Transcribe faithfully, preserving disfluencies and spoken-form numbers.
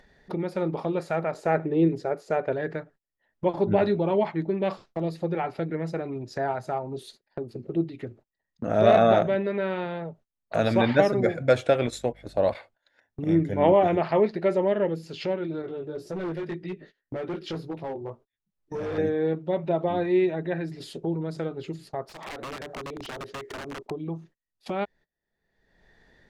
ممكن مثلا بخلص ساعات على الساعه اتنين، ساعات الساعه تلاتة، باخد بعضي مم. وبروح، بيكون بقى خلاص فاضل على الفجر مثلا ساعه، ساعه ونص، في الحدود دي كده. ببدا بقى انا ان انا انا من الناس اتسحر اللي و... بحب اشتغل الصبح صراحة. مم. ما يمكن هو انا حاولت كذا مره، بس الشهر اللي- السنه اللي فاتت دي ما قدرتش اظبطها والله. يعني وببدأ بقى ايه اجهز للسحور، مثلا اشوف هتسحر ايه، هاكل ايه، مش عارف ايه الكلام ده كله.